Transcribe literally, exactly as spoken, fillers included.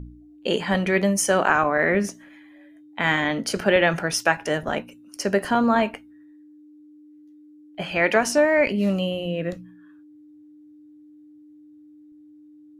eight hundred and so hours. And to put it in perspective, like to become like a hairdresser, you need